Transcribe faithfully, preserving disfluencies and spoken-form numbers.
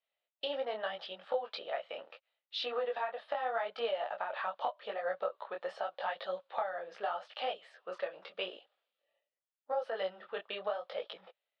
Even in nineteen forty, I think, she would have had a fair idea about how popular a book with the subtitle Poirot's Last Case was going to be. Rosalind would be well taken.